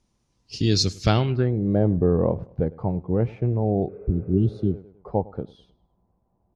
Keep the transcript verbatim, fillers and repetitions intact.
He is a founding member of the Congressional Progressive Caucus.